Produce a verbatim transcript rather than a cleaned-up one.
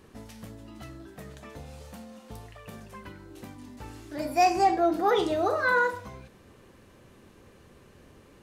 We zetten de bumbo af.